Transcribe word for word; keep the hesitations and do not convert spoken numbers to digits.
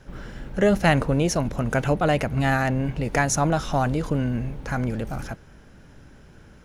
เรื่องแฟนคุณนี่ส่งผลกระทบอะไรกับงานหรือการซ้อมละครที่คุณทำอยู่หรือเปล่าครับ